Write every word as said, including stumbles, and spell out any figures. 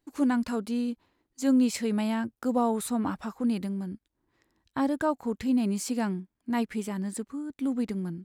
दुखुनांथाव दि जोंनि सैमाया गोबाव सम आफाखौ नेदोंमोन आरो गावखौ थैनायनि सिगां नायफैजानो जोबोद लुबैदोंमोन।